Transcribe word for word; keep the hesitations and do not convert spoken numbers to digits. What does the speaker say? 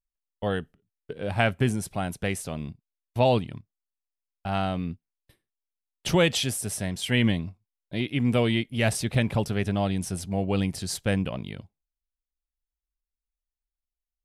or have business plans based on volume. Um, Twitch is the same, streaming. Even though, you, yes, you can cultivate an audience that's more willing to spend on you.